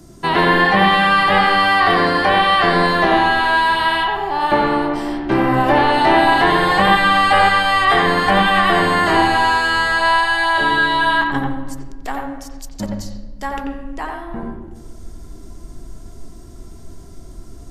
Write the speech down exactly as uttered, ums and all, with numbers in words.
down, down, down.